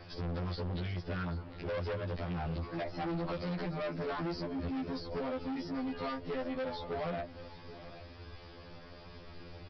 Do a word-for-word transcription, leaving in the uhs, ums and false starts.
Da questo punto di vista relativamente parlando. Beh, siamo educatori che durante l'anno siamo venuti a scuola, quindi siamo abituati ad arrivare a scuola